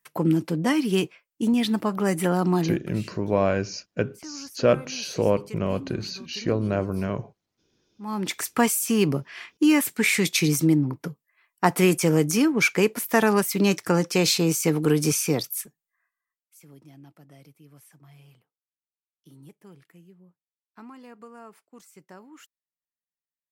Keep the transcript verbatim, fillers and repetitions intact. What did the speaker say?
в комнату Дарьи и нежно погладила Амалию. To improvise at such short notice, she'll never know. «Мамочка, спасибо, я спущусь через минуту», — ответила девушка и постаралась унять колотящееся в груди сердце. Сегодня она подарит его Самаэлю. И не только его. Амалия была в курсе того, что